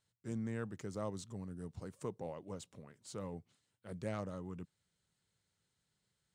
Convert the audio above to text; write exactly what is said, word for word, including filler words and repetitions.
been there because I was going to go play football at West Point. So I doubt I would have